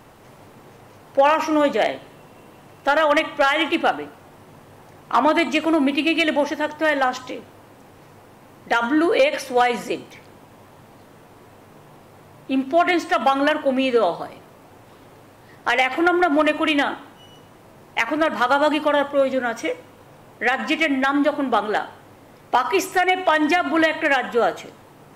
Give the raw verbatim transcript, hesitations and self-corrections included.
পড়াশুনোয় যায়, তারা অনেক প্রায়োরিটি পাবে। আমাদের যে কোনো মিটিংয়ে গেলে বসে থাকতে হয় লাস্টে ডাব্লিউ এক্স ওয়াই জেড, ইম্পর্টেন্সটা বাংলার কমিয়ে দেওয়া হয়। আর এখন আমরা মনে করি না এখন আর ভাগাভাগি করার প্রয়োজন আছে। রাজ্যটার নাম যখন বাংলা, পাকিস্তানে পাঞ্জাব বলে একটা রাজ্য আছে,